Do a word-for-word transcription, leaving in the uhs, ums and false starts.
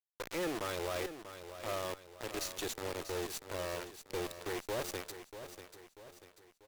and my life, uh, and this is just one of those, uh, those great blessings.